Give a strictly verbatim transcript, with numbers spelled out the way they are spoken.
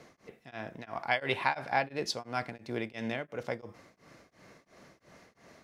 Uh, now I already have added it, so I'm not going to do it again there, but if I go